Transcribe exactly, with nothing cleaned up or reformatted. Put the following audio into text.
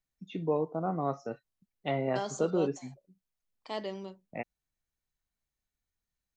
Futebol tá na nossa. É Nossa, assustador, bota. assim. Caramba.